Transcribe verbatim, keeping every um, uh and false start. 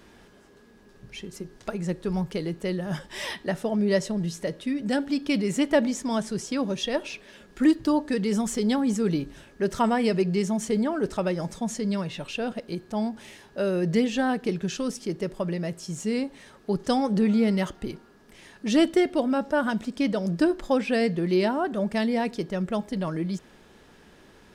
je ne sais pas exactement quelle était la, la formulation du statut, d'impliquer des établissements associés aux recherches plutôt que des enseignants isolés. Le travail avec des enseignants, le travail entre enseignants et chercheurs étant euh, déjà quelque chose qui était problématisé au temps de l'I N R P. J'ai été pour ma part impliquée dans deux projets de Léa, donc un Léa qui était implanté dans le lycée